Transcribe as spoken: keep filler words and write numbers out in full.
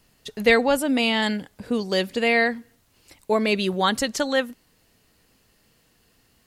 There was a man who lived there, or maybe wanted to live.